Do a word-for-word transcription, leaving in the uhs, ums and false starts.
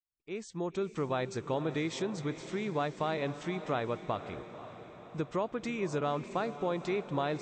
Ace Motel provides accommodations with free Wi-Fi and free private parking. The property is around five point eight miles